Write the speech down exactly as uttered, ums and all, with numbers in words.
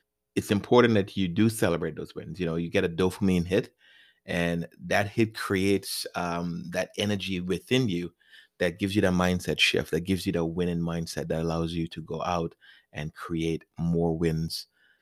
it's important that you do celebrate those wins. You know, you get a dopamine hit, and that hit creates um, that energy within you that gives you that mindset shift, that gives you the winning mindset that allows you to go out and create more wins